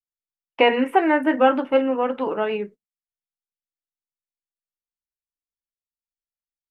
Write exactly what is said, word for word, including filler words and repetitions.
كان لسه منزل برضو فيلم برضو قريب.